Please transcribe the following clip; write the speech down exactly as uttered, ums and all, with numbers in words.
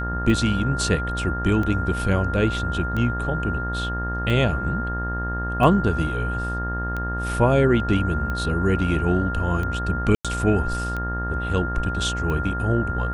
Busy insects are building the foundations of new continents, and, under the earth, fiery demons are ready at all times to burst forth and help to destroy the old ones.